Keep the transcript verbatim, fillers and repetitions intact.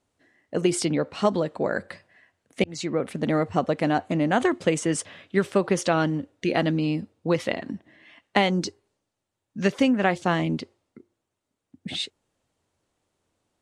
at least in your public work, things you wrote for the New Republic and, uh, and in other places, you're focused on the enemy within. And the thing that I find sh-